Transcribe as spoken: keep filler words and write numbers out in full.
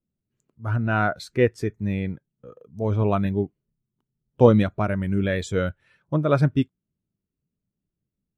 vähän nämä sketsit niin voisi olla niin kuin toimia paremmin yleisöön. On tällaisen pik-